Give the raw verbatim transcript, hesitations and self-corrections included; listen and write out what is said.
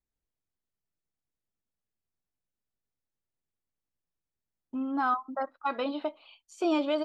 Não, deve ficar bem diferente. Sim, às vezes